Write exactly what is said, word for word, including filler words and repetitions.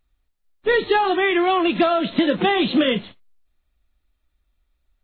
This elevator only goes to the basement!